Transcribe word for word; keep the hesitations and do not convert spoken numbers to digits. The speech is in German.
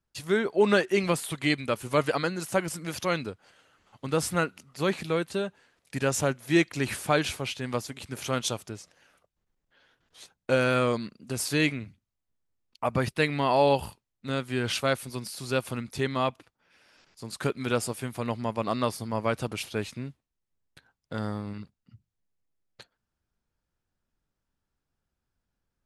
Ich will, ohne irgendwas zu geben dafür, weil wir am Ende des Tages sind wir Freunde. Und das sind halt solche Leute, die das halt wirklich falsch verstehen, was wirklich eine Freundschaft ist. Ähm, deswegen, aber ich denke mal auch, ne, wir schweifen sonst zu sehr von dem Thema ab. Sonst könnten wir das auf jeden Fall nochmal wann anders nochmal weiter besprechen. Ähm,